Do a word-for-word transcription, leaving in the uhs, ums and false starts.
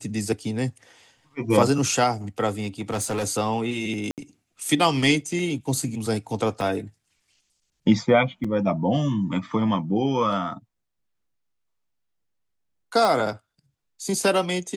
diz aqui, né? É. Fazendo charme para vir aqui para a seleção e finalmente conseguimos aí contratar ele. E você acha que vai dar bom? Foi uma boa? Cara, sinceramente,